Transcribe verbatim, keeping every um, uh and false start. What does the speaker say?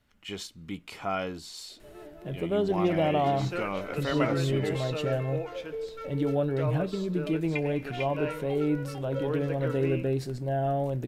just because. And for you know, those you of you that are completely new to my channel, and you're wondering how can you be giving away Karambit Fades like you're doing on a daily basis now, and the